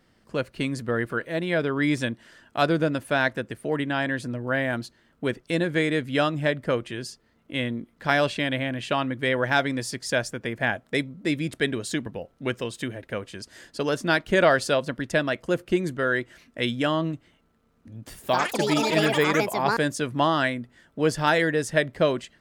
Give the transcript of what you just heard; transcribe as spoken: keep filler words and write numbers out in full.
Cliff Kingsbury for any other reason other than the fact that the 49ers and the Rams, with innovative young head coaches in Kyle Shanahan and Sean McVay, were having the success that they've had. They, they've each been to a Super Bowl with those two head coaches. So let's not kid ourselves and pretend like Cliff Kingsbury, a young, thought to be innovative offensive mind, was hired as head coach